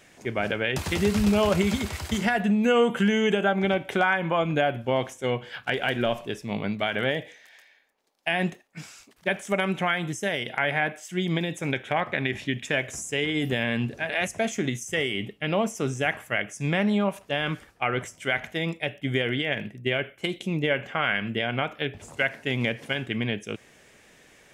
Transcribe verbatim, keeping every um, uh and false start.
Okay, by the way, he didn't know, he he had no clue that I'm gonna climb on that box. So I, I love this moment, by the way. And that's what I'm trying to say. I had three minutes on the clock, and if you check Zaid, and especially Zaid, and also Zachfrax, many of them are extracting at the very end. They are taking their time. They are not extracting at twenty minutes or